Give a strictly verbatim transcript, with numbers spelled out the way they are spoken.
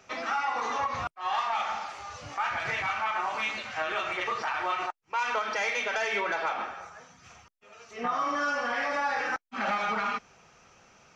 ข้าวร่วมอ๋อบ้านกับที่ทำครับเขามีเรื่องที่จะปรึกษาวันบ้านโดนใจนี่ก็ได้อยู่นะครับน้องนั่งไหนก็ได้นะครับคุณ